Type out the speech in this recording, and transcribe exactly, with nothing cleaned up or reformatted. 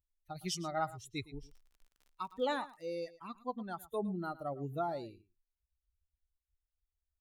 θα αρχίσω να γράφω στίχους. Απλά ε, άκουγα τον εαυτό μου να τραγουδάει